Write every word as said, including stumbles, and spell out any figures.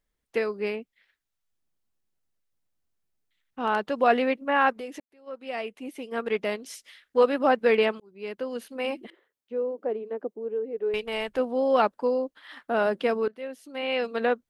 होगे। हाँ, तो बॉलीवुड में आप देख सकते हो, वो अभी आई थी सिंघम रिटर्न्स। वो भी बहुत बढ़िया मूवी है। तो उसमें जो करीना कपूर हीरोइन है, तो वो आपको अ, क्या बोलते हैं उसमें, मतलब